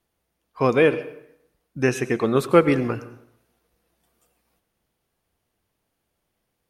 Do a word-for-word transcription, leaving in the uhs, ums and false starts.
joder, desde que conozco a Vilma.